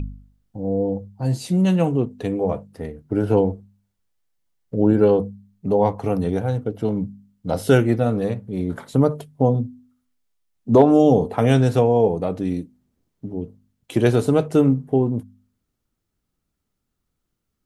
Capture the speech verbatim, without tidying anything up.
어, 한 십 년 정도 된 것 같아. 그래서 오히려 너가 그런 얘기를 하니까 좀 낯설긴 하네. 이 스마트폰 너무 당연해서 나도 이, 뭐, 길에서 스마트폰